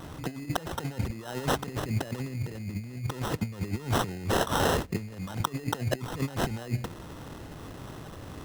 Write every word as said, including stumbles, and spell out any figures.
públicas como privadas presentaron emprendimientos novedosos en el marco del concurso nacional